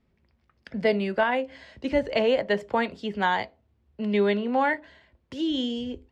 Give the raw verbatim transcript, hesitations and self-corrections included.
the new guy, because A, at this point, he's not new anymore. B,